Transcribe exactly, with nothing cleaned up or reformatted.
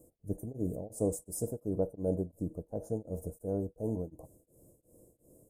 The committee also specifically recommended the protection of the fairy penguin park.